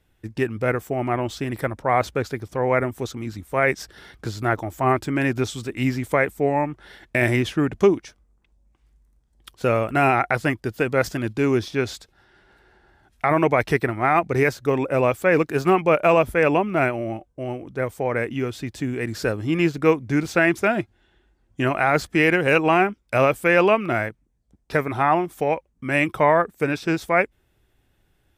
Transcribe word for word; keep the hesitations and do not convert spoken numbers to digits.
It's getting better for him. I don't see any kind of prospects they could throw at him for some easy fights because it's not going to find too many. This was the easy fight for him, and he screwed the pooch. So, now nah, I think that the best thing to do is just, I don't know about kicking him out, but he has to go to L F A. Look, there's nothing but L F A alumni on, on that fought at U F C two eighty-seven. He needs to go do the same thing. You know, Alex Pieta, headline, L F A alumni. Kevin Holland fought main card, finished his fight.